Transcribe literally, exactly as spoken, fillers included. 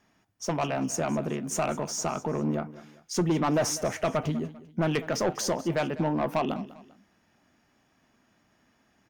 som Valencia, Madrid, Zaragoza, Coruña, så blir man näst största parti, men lyckas också i väldigt många av fallen.